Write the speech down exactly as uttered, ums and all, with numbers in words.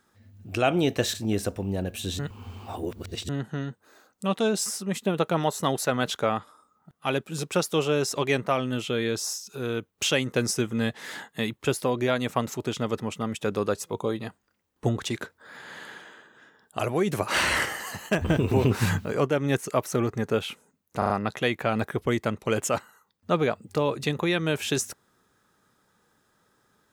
Dla mnie też niezapomniane przeżycie. Mm-hmm. No to jest, myślę, taka mocna ósemeczka, ale przez to, że jest orientalny, że jest y, przeintensywny y, i przez to ogranie fan footage nawet można, myślę, dodać spokojnie. Punkcik. Albo i dwa. Bo ode mnie absolutnie też ta naklejka Necropolitan poleca. Dobra, to dziękujemy wszystkim